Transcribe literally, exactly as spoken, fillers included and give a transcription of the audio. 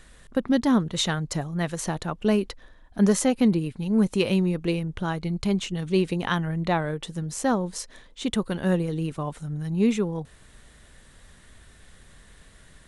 But Madame de Chantelle never sat up late, and the second evening, with the amiably implied intention of leaving Anna and Darrow to themselves, she took an earlier leave of them than usual.